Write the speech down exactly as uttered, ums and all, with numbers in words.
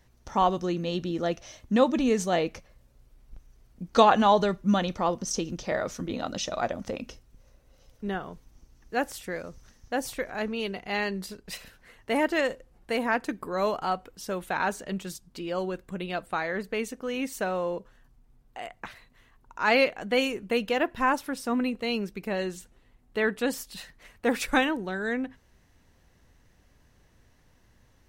probably maybe like nobody is like gotten all their money problems taken care of from being on the show, I don't think. No, that's true. That's true. I mean, and they had to they had to grow up so fast and just deal with putting out fires, basically. So I they they get a pass for so many things because they're just they're trying to learn